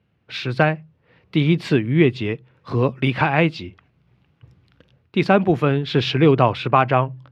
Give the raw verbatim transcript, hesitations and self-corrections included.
十灾、第一次逾越节和离开埃及。第三部分是十六到十八章，